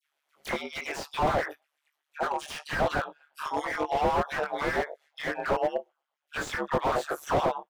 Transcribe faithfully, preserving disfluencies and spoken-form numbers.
It is hard. Tell, tell them who you are and where you know the supervisor from.